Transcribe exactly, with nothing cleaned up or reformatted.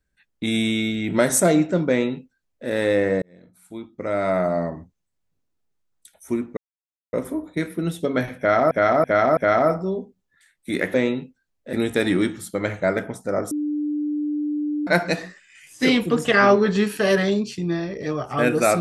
E, mas saí também, é, fui para fui para foi porque fui no supermercado, mercado, que é que tem é, no interior e para o supermercado é considerado. Eu Sim, fui no porque é algo supermercado. diferente, né? É algo assim.